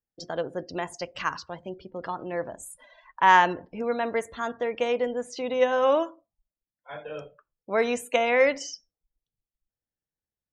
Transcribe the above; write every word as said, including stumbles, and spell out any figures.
that it was a domestic cat, but I think people got nervous. Um, who remembers Panthergate in the studio? I do. Were you scared?